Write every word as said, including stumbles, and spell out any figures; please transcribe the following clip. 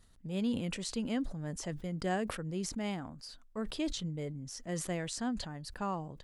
Many interesting implements have been dug from these mounds, or kitchen middens as they are sometimes called.